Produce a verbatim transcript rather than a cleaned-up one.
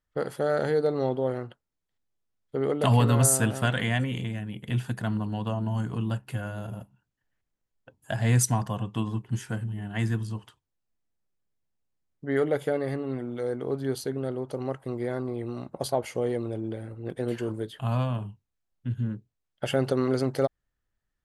ف- فهي ده الموضوع يعني. فبيقول لك هو ده بس الفرق؟ هنا. يعني يعني ايه الفكرة من الموضوع ان هو يقول لك آه، هيسمع ترددات؟ مش فاهم يعني عايز ايه بالظبط. بيقول لك يعني هنا ان ال- الاوديو سيجنال ووتر ماركينج يعني اصعب شويه من ال من الايمج والفيديو، اه. مهم. عشان انت لازم تلعب